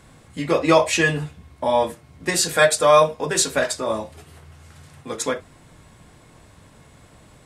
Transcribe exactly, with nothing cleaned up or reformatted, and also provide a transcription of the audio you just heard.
you've got the option of this effect style or this effect style. Looks like